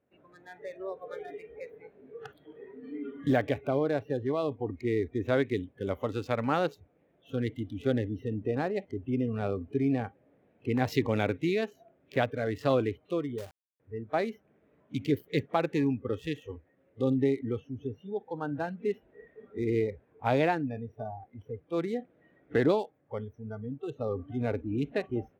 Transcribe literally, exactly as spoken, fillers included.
El comandante, el nuevo comandante en jefe. La que hasta ahora se ha llevado, porque usted sabe que, que las Fuerzas Armadas son instituciones bicentenarias que tienen una doctrina que nace con Artigas, que ha atravesado la historia del país y que es parte de un proceso donde los sucesivos comandantes eh, agrandan esa, esa historia, pero con el fundamento de esa doctrina artiguista que es